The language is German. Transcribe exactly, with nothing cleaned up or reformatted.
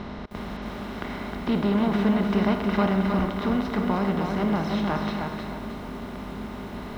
Die Demo findet direkt vor dem Produktionsgebäude des Senders statt.